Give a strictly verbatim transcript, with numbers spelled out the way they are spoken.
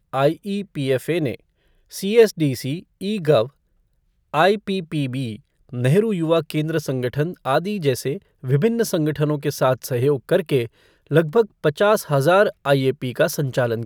IEPFA ने CSDC, ईगव, IPPB, Nehru युवा केंद्र संगठन आदि जैसे विभिन्न संगठनों के साथ सहयोग करके लगभग पचास हजार आईएपी का संचालन